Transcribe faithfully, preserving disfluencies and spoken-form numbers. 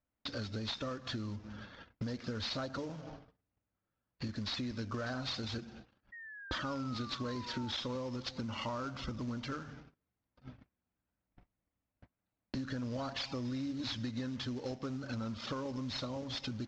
as they start to make their cycle. You can see the grass as it pounds its way through soil that's been hard for the winter. You can watch the leaves begin to open and unfurl themselves to become